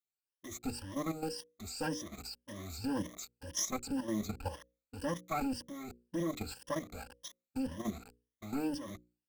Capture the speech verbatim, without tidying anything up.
It's this willingness, decisiveness, and resilience that sets Marines apart. Without fighting spirit, we don't just fight battles, we win them. Marines are